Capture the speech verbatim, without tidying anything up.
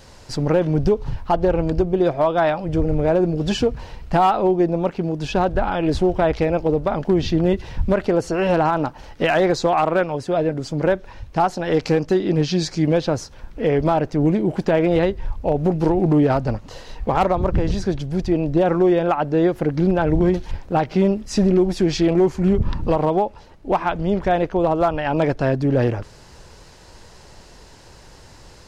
sumreeb muddo hadda muddo bil iyo xoogaa ayaan u joognay magaalada Muqdisho taa awgeedna markii Muqdisho hadda aan la suuqa ay keenay qodob aan ku heshiinay markii la saxiix lahaana ee ayaga soo carareen oo soo aadeen sumreeb taasna ay keentay in heshiiskii meeshaas ee maartay wali uu ku taagan yahay oo burbur u dhow yahay haddana waxaan rabaa marka heshiiska Djibouti in diyaar loo yahay in la cadeeyo fargelin aan lagu hayn laakiin sidii loogu soo heshiiyay loo fuliyo la rabo waxa muhiimka ah in ka wada hadlaan annaga tahay hadii Ilaahay